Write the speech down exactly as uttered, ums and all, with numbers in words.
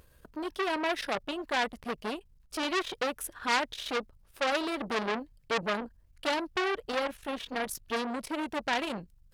আপনি কি আমার শপিং কার্ট থেকে চেরিশএক্স হার্ট শেপ ফয়েলের বেলুন এবং ক্যাম্পিউর এয়ার ফ্রেশনার স্প্রে মুছে দিতে পারেন?